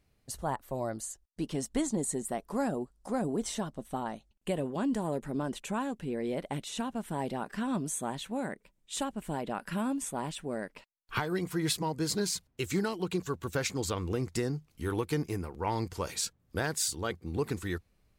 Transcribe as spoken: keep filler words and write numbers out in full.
platforms. Because businesses that grow, grow with Shopify. Get a one dollar per month trial period at shopify.com slash work. Shopify.com slash work. Hiring for your small business? If you're not looking for professionals on LinkedIn, you're looking in the wrong place. That's like looking for your